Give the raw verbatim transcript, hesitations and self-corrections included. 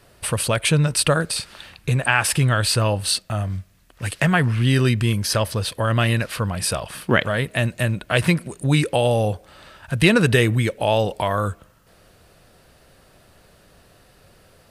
reflection that starts in asking ourselves, um, like, am I really being selfless, or am I in it for myself? Right. Right. And, and I think we all, at the end of the day, we all are